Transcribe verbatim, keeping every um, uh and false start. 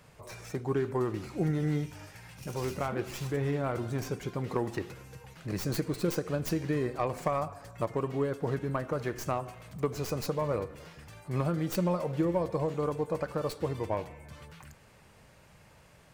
figury bojových umění nebo vyprávět příběhy a různě se přitom kroutit. Když jsem si pustil sekvenci, kdy Alpha napodobuje pohyby Michaela Jacksona, dobře jsem se bavil. Mnohem víc jsem ale obdivoval toho, kdo robota takhle rozpohyboval.